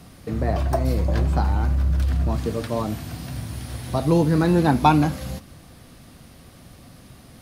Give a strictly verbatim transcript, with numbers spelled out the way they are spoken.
เป็นแบบให้นักศึกษามอศิลปากรวาดรูปใช่ไหมด้วยงานปั้นนะ